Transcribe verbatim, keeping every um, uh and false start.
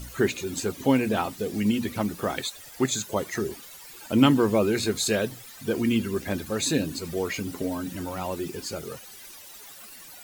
Christians have pointed out that we need to come to Christ, which is quite true. A number of others have said that we need to repent of our sins, abortion, porn, immorality, et cetera.